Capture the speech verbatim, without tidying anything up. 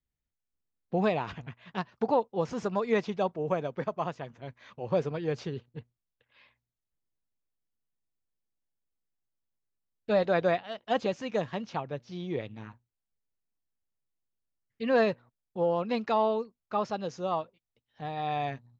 不会啦。啊，不过我是什么乐器都不会的，不要把我想成我会什么乐器。对对对，而而且是一个很巧的机缘呐、因为我念高高三的时候，呃，